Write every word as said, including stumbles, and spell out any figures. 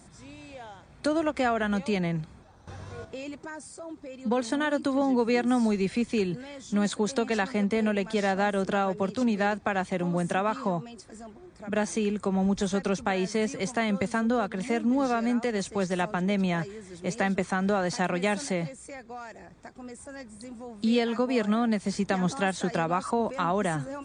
todo lo que ahora no tienen. Bolsonaro tuvo un gobierno muy difícil. No es justo que la gente no le quiera dar otra oportunidad para hacer un buen trabajo. Brasil, como muchos otros países, está empezando a crecer nuevamente después de la pandemia. Está empezando a desarrollarse. Y el gobierno necesita mostrar su trabajo ahora.